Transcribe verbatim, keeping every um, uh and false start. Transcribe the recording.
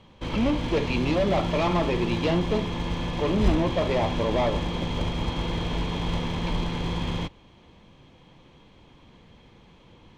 Club definió la trama de brillante con una nota de aprobado.